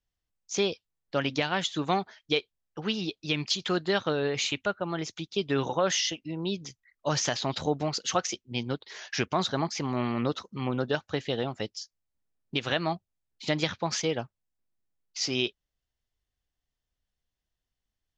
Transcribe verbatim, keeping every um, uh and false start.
sais, dans les garages, souvent, il y a, oui, il y a une petite odeur, euh, je sais pas comment l'expliquer, de roche humide. Oh, ça sent trop bon. Je crois que c'est, mais notre, je pense vraiment que c'est mon autre, mon odeur préférée, en fait. Mais vraiment, je viens d'y repenser, là. C'est,